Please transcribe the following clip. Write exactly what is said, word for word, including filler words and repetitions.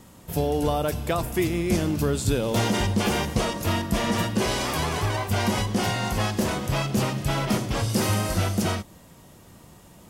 Full lot of coffee in Brazil.